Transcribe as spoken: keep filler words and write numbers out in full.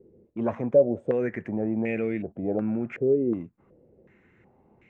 y la gente abusó de que tenía dinero y le pidieron mucho y,